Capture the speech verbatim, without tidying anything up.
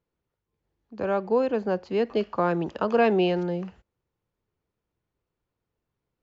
дорогой разноцветный камень огроменный